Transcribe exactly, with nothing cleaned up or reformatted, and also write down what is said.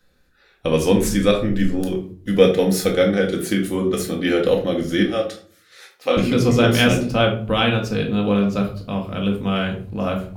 Aber sonst die Sachen, die so über Doms Vergangenheit erzählt wurden, dass man die halt auch mal gesehen hat. Vor allem das, was er im ersten Teil Brian erzählt, ne, wo er dann sagt, auch I live my life